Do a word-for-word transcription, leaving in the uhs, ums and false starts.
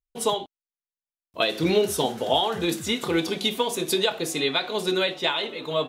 Ouais, tout le monde s'en branle de ce titre. Le truc kiffant, c'est de se dire que c'est les vacances de Noël qui arrivent et qu'on va